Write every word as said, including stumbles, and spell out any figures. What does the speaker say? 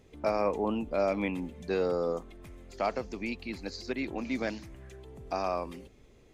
uh, on, uh, I mean, the start of the week is necessary only when um,